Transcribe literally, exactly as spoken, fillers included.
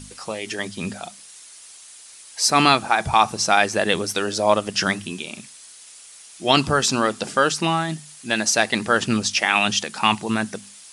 the clay drinking cup. Some have hypothesized that it was the result of a drinking game. One person wrote the first line, then a second person was challenged to complement the